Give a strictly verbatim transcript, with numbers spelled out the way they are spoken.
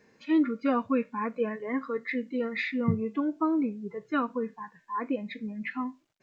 天主教会法典联合制定适用于东方礼仪的教会法的法典之名称。